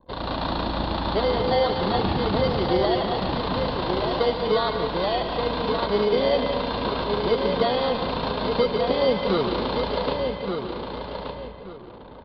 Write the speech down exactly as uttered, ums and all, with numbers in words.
Put the